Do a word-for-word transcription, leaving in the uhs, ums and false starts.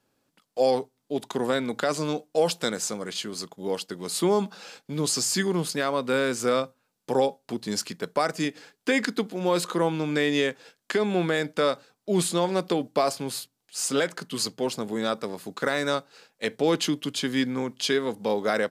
О, откровенно казано, още не съм решил за кого ще гласувам, но със сигурност няма да е за про-путинските партии, тъй като по мое скромно мнение към момента основната опасност след като започна войната в Украйна е повече от очевидно, че в България